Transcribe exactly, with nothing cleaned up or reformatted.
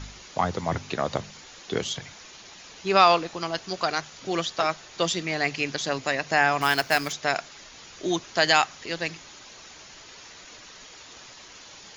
maitomarkkinoita työssäni. Kiva oli, kun olet mukana. Kuulostaa tosi mielenkiintoiselta ja tämä on aina tämmöistä uutta ja jotenkin